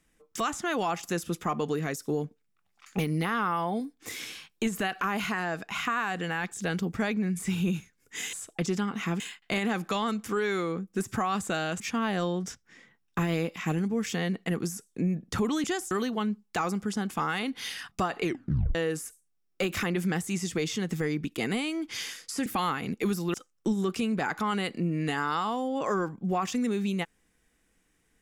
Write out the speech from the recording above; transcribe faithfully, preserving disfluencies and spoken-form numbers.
The last time I watched this was probably high school. And now is that I have had an accidental pregnancy. I did not have and have gone through this process. Child, I had an abortion and it was totally just really one thousand percent fine, but it was a kind of messy situation at the very beginning. So fine. It was literally looking back on it now or watching the movie now.